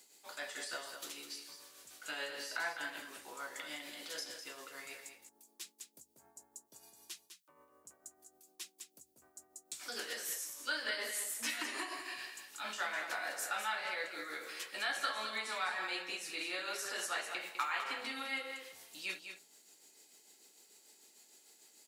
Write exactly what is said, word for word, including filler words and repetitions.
cut yourself, please, because I've done it before and it doesn't feel great. Look at this. Look at this. I'm trying, guys. I'm not a hair guru. And that's the only reason why I make these videos, because, like, if I can do it, you, you